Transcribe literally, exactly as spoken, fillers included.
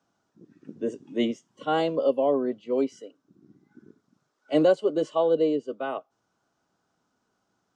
this, this time of our rejoicing. And that's what this holiday is about.